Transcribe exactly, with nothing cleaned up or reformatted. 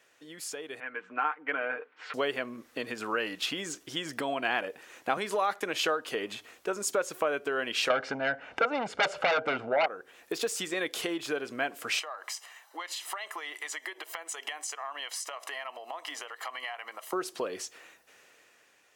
You say to him, it's not going to sway him in his rage. He's he's going at it. Now, he's locked in a shark cage. Doesn't specify that there are any sharks in there. Doesn't even specify that there's water. It's just he's in a cage that is meant for sharks, which, frankly, is a good defense against an army of stuffed animal monkeys that are coming at him in the first place.